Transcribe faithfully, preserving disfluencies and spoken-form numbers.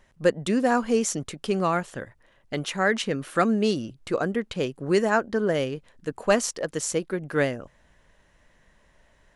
But do thou hasten to King Arthur, and charge him from me to undertake without delay the quest of the Sacred Grail."